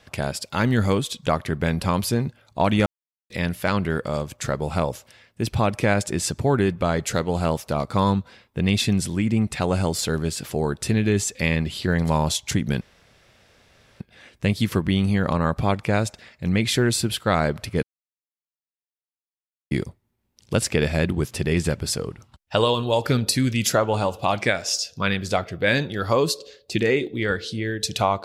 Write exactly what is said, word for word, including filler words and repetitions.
I'm your host, Doctor Ben Thompson, audiologist and founder of Treble Health. This podcast is supported by treble health dot com, the nation's leading telehealth service for tinnitus and hearing loss treatment. Thank you for being here on our podcast, and make sure to subscribe to get you. Let's get ahead with today's episode. Hello and welcome to the Treble Health Podcast. My name is Doctor Ben, your host. Today we are here to talk